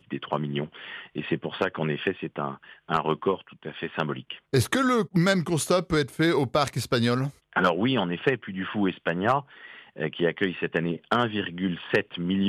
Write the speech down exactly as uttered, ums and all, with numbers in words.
des trois millions. Et c'est pour ça qu'en effet, c'est un, un record tout à fait symbolique. Est-ce que le même constat peut être fait au parc espagnol ? Alors oui, en effet, Puy du Fou España, euh, qui accueille cette année un virgule sept million